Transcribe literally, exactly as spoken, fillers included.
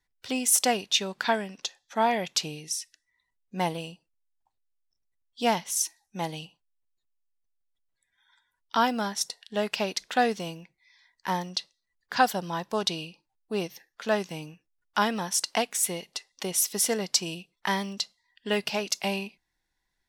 Please state your current priorities. Melly. Yes, Melly. I must locate clothing and cover my body with clothing. I must exit this facility and locate a